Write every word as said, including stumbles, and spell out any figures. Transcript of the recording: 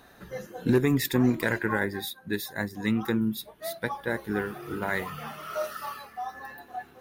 Livingston characterizes this as Lincoln's spectacular lie.